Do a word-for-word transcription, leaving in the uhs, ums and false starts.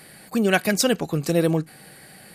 Quindi una canzone può contenere molti